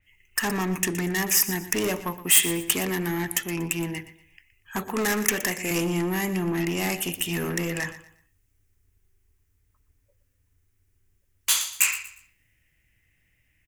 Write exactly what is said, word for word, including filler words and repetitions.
kama mtu binafsi na pia kwa kushirikiana na watu wengine. Hakuna mtu atakayenyang'anywa mali yake kiholela.